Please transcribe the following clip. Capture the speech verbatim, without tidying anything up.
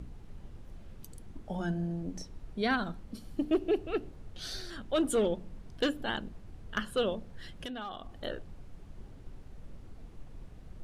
Und ja. Und so. Bis dann. Ach so, genau.